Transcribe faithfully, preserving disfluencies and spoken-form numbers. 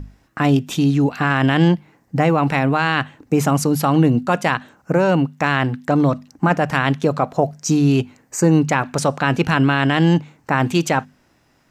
ไอ ที ยู อาร์ นั้นได้วางแผนว่าปีสองพันยี่สิบเอ็ดก็จะเริ่มการกำหนดมาตรฐานเกี่ยวกับ หกจี ซึ่งจากประสบการณ์ที่ผ่านมานั้นการที่จะ